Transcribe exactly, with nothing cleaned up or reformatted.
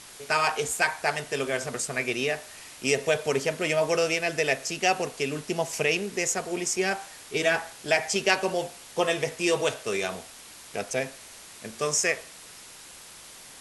estaba exactamente lo que esa persona quería. Y después, por ejemplo, yo me acuerdo bien el de la chica, porque el último frame de esa publicidad era la chica como con el vestido puesto, digamos. ¿Cachai? Entonces,